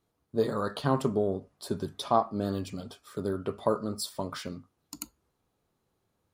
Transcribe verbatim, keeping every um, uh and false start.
They are accountable to the top management for their department's function.